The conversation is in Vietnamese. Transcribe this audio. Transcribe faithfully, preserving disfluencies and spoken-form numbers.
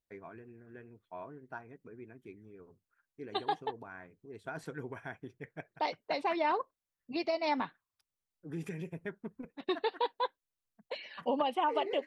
gọi lên lên khỏ lên tay hết, bởi vì nói chuyện nhiều, với lại giấu sổ đầu bài, với lại xóa sổ đầu bài. Tại tại sao giấu? Ghi tên em à? Ghi tên em. Ủa mà sao vẫn được